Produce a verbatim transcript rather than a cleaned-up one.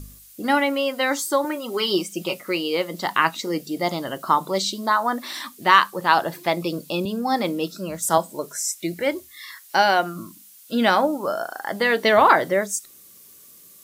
You know what I mean? There are so many ways to get creative and to actually do that and accomplishing that one, that without offending anyone and making yourself look stupid. Um, you know, uh, there there are. There's